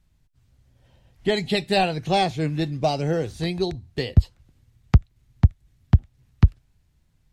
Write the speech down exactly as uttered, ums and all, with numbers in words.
Getting kicked out of the classroom didn't bother her a single bit.